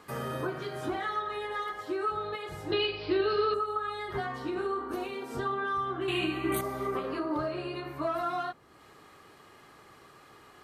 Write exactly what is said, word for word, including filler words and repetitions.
Would you tell me that you miss me too, and that you've been so lonely, and you waited for